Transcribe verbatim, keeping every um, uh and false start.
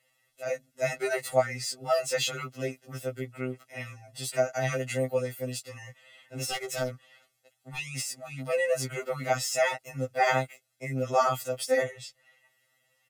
That that happened like twice. Once I showed up late with a big group and just got I had a drink while they finished dinner. And the second time, we we went in as a group and we got sat in the back in the loft upstairs.